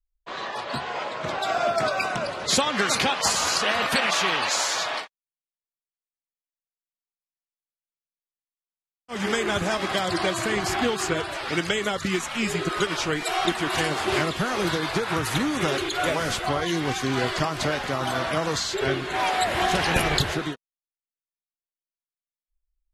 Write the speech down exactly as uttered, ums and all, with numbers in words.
Saunders cuts and finishes. You may not have a guy with that same skill set, and it may not be as easy to penetrate with your cancer. And apparently they did review that yes. last play with the uh, contact on uh, Ellis and checking out of the tribute.